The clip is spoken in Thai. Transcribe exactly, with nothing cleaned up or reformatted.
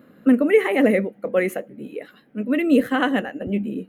มันก็ไม่ได้ให้อะไรกับบริษัทอยู่ดีอะค่ะมันก็ไม่ได้มีค่าขนาดนั้นอยู่ดี